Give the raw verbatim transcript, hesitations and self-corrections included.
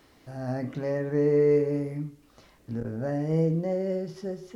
éclairer le vin nécessaire.